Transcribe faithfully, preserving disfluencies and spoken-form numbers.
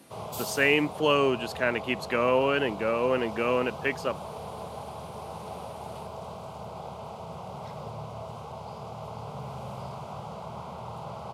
the same flow just kind of keeps going and going and going. It picks up.